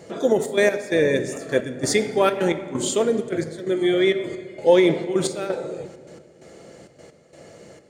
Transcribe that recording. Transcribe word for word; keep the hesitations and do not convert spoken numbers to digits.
Como fue hace setenta y cinco años, impulsó la industrialización del Biobío, hoy impulsa